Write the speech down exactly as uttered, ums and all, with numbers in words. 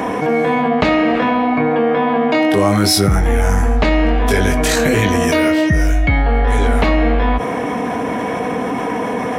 تو همه ثانیه دلت خیلی گرفته.